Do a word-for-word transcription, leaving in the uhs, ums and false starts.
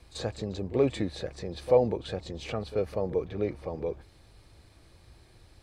settings and Bluetooth settings, phone book settings, transfer phone book, delete phone book.